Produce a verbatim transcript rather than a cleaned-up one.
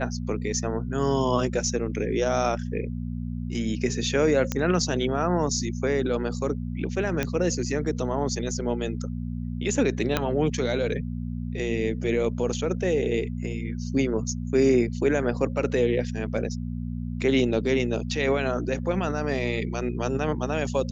porque decíamos, no, hay que hacer un reviaje y qué sé yo, y al final nos animamos y fue lo mejor, fue la mejor decisión que tomamos en ese momento. Y eso que teníamos mucho calor, ¿eh? Eh, pero por suerte eh, fuimos, fue, fue la mejor parte del viaje, me parece. Qué lindo, qué lindo. Che, bueno, después mandame, man- mandame, mandame fotos.